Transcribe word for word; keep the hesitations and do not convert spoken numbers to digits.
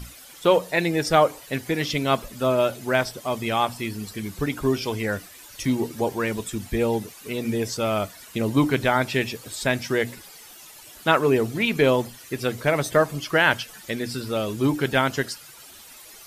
So ending this out and finishing up the rest of the offseason is going to be pretty crucial here to what we're able to build in this, uh, you know, Luka Doncic-centric, not really a rebuild, it's a kind of a start from scratch. And this is uh, Luka Doncic